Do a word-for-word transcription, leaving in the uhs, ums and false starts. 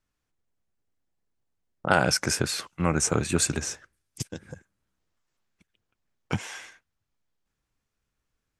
Ah, es que es eso. No le sabes, yo sí le sé.